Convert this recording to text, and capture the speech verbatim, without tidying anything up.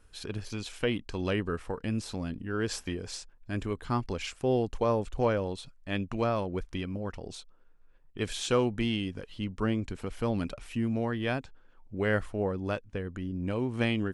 It is his fate to labor for insolent Eurystheus, and to accomplish full twelve toils, and dwell with the immortals. If so be that he bring to fulfillment a few more yet, wherefore let there be no vain